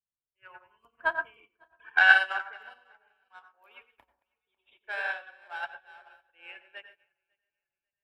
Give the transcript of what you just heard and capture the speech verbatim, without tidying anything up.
Eu nunca vi. Uh, nós temos um apoio que fica do lado da empresa,